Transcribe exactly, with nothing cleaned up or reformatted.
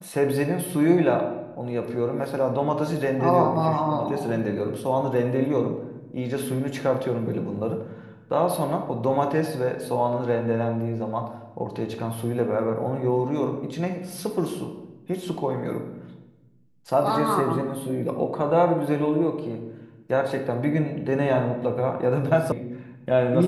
sebzenin suyuyla onu yapıyorum. Mesela domatesi rendeliyorum. İki üç domates Aa, rendeliyorum. Soğanı rendeliyorum. İyice suyunu çıkartıyorum böyle bunları. Daha sonra o domates ve soğanın rendelendiği zaman ortaya çıkan suyuyla beraber onu yoğuruyorum. İçine sıfır su. Hiç su koymuyorum. Sadece sebzenin aa. suyuyla. O kadar güzel oluyor ki. Gerçekten bir gün dene yani mutlaka. Ya da ben sana yani nasıl